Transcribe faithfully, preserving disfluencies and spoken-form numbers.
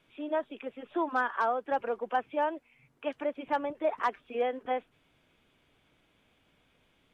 sino sí que se suma a otra preocupación, que es precisamente accidentes